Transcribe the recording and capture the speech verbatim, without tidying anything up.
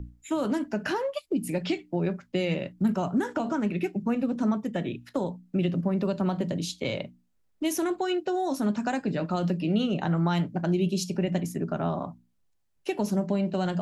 そう、なんか還元率が結構良くて、なんか、なんかわかんないけど結構ポイントが溜まってたり、ふと見るとポイントが溜まってたりして、で、そのポイントをその宝くじを買うときに、あの前、なんか値引きしてくれたりするから、結構そのポイントはなんか